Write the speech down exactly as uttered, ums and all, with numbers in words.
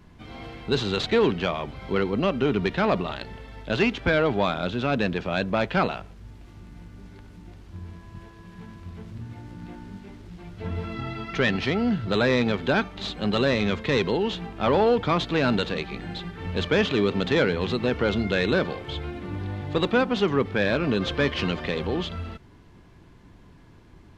This is a skilled job where it would not do to be colorblind, as each pair of wires is identified by color. Trenching, the laying of ducts and the laying of cables are all costly undertakings, especially with materials at their present-day levels. For the purpose of repair and inspection of cables,